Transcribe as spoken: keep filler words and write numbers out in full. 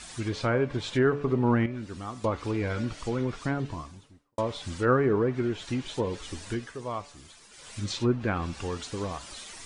We decided to steer for the moraine under Mount Buckley and, pulling with crampons, we crossed some very irregular steep slopes with big crevasses and slid down towards the rocks.